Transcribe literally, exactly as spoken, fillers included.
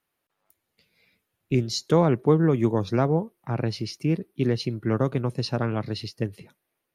Instó al pueblo yugoslavo a resistir y les imploró que no cesaran la resistencia.